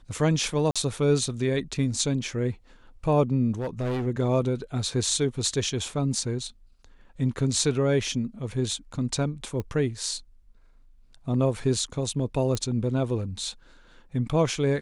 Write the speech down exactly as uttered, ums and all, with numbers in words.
The French philosophers of the eighteenth century pardoned what they regarded as his superstitious fancies in consideration of his contempt for priests and of his cosmopolitan benevolence, impartially